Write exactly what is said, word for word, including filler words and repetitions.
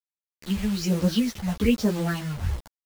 Иллюзия лжи смотреть онлайн.